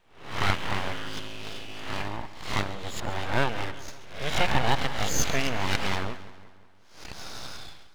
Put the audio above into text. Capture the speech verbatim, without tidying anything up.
What's going on? You're taking a look at the screen right now.